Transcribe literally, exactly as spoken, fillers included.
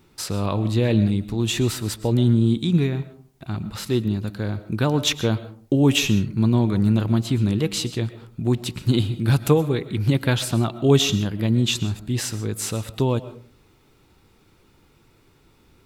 аудиальный получился в исполнении Игоря. Последняя такая галочка. Очень много ненормативной лексики. Будьте к ней готовы. И мне кажется, она очень органично вписывается в то,